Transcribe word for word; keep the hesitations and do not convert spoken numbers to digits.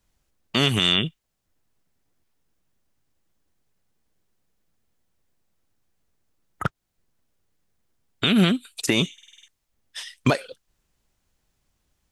Uhum. Uhum. Sim. Mas,